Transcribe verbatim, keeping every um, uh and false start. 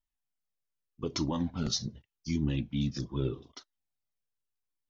But to one person you may be the world.